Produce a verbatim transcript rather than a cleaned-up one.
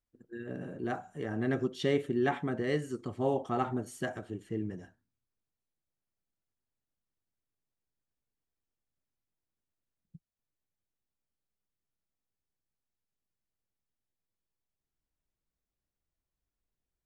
آه لا، يعني انا كنت شايف ان احمد عز تفوق على احمد السقا في الفيلم ده.